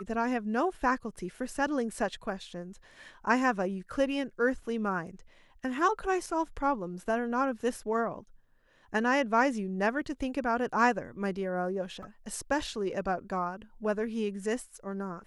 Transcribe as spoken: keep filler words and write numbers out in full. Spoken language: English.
that I have no faculty for settling such questions. I have a Euclidean earthly mind, and how could I solve problems that are not of this world? And I advise you never to think about it either, my dear Alyosha, especially about God, whether he exists or not.